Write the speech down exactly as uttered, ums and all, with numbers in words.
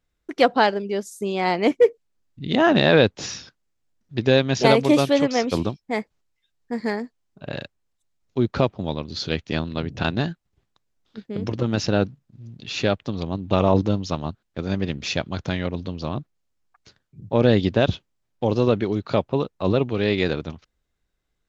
yapardım diyorsun yani. Yani evet. Bir de mesela Yani buradan çok keşfedilmemiş. sıkıldım. Heh, hı hı, Ee, Uyku hapım olurdu sürekli yanımda bir tane. hı hı. Burada mesela şey yaptığım zaman, daraldığım zaman ya da ne bileyim bir şey yapmaktan yorulduğum zaman oraya gider. Orada da bir uyku hapı alır buraya gelirdim.